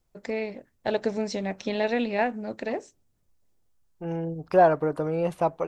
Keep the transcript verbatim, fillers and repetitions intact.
lo que, a lo que funciona aquí en la realidad, ¿no crees? Mm, claro, pero también está,